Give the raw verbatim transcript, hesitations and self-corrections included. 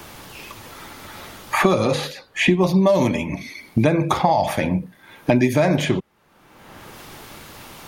First, she was moaning, then coughing, and eventually